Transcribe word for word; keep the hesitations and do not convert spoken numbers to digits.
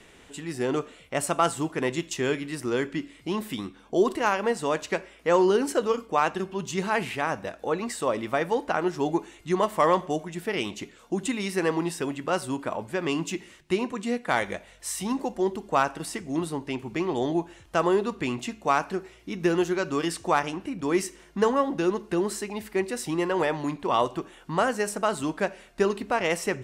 utilizando essa bazuca, né, de Chug, de Slurp, enfim. Outra arma exótica é o lançador quádruplo de rajada. Olhem só, ele vai voltar no jogo de uma forma um pouco diferente. Utiliza, né, munição de bazuca, obviamente. Tempo de recarga cinco ponto quatro segundos, um tempo bem longo. Tamanho do pente quatro e dano aos jogadores quarenta e dois. Não é um dano tão significante assim, né, não é muito alto, mas essa bazuca, pelo que parece, é